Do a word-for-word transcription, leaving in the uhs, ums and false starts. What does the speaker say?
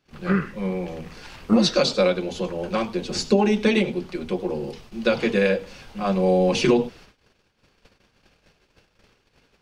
うん、もしかしたらでもそのなんていうんでしょう、ストーリーテリングっていうところだけであの拾って